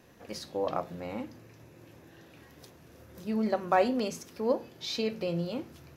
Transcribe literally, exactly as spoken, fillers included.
इसको अब मैं यूँ लंबाई में इसको शेप देनी है।